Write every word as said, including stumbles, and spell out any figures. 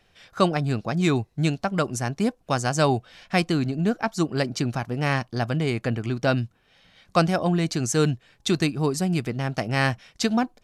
Không ảnh hưởng quá nhiều nhưng tác động gián tiếp qua giá dầu hay từ những nước áp dụng lệnh trừng phạt với Nga là vấn đề cần được lưu tâm. Còn theo ông Lê Trường Sơn, Chủ tịch Hội Doanh nghiệp Việt Nam tại Nga, trước mắt